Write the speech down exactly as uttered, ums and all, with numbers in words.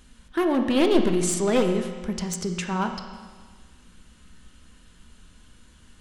I won't be anybody's slave, protested Trot.